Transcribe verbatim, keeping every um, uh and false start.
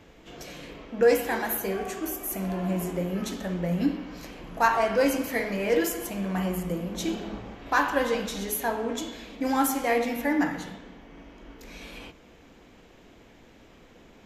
dois farmacêuticos, sendo um residente também, dois enfermeiros, sendo uma residente, quatro agentes de saúde e um auxiliar de enfermagem.